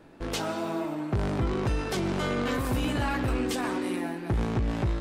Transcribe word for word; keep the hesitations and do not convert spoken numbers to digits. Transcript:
I feel like I'm drowning.